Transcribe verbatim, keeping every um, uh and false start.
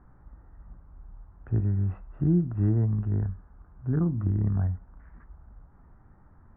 перевести деньги любимой